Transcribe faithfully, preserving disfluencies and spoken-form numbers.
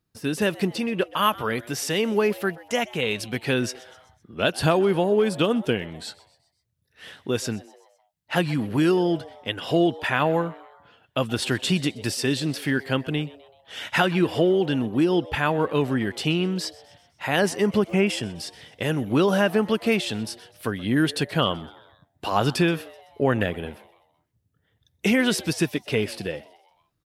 have continued to operate the same way for decades because that's how we've always done things. Listen, how you wield and hold power of the strategic decisions for your company, how you hold and wield power over your teams, has implications and will have implications for years to come, positive or negative. Here's a specific case today.